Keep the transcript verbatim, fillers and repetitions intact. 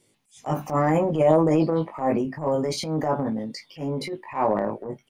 A flying Gale Labour Party coalition government came to power with